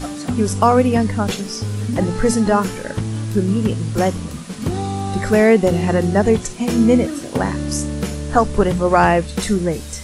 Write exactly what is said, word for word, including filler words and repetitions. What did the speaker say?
He was already unconscious, and the prison doctor, who immediately bled him, declared that had another ten minutes elapsed, help would have arrived too late.